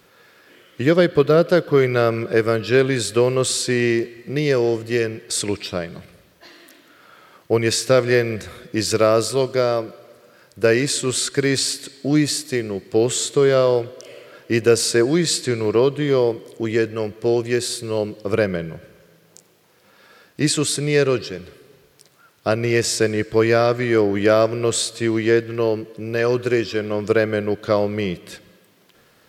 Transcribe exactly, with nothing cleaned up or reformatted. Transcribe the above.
I ovaj podatak koji nam evanđelist donosi nije ovdje slučajno. On je stavljen iz razloga da Isus Krist uistinu postojao i da se uistinu rodio u jednom povijesnom vremenu. Isus nije rođen, a nije se ni pojavio u javnosti u jednom neodređenom vremenu kao mit.